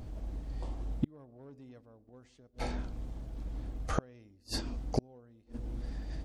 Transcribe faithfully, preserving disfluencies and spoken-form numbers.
You are worthy of our worship, praise, glory,